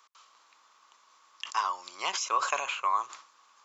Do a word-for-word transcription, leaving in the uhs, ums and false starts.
а у меня все хорошо